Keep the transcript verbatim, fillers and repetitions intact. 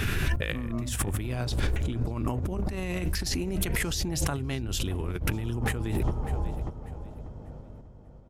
ε, mm. της φοβίας. Λοιπόν, οπότε ξέρεις, είναι και πιο συναισθαλμένος λίγο, είναι λίγο πιο, δι... πιο δι...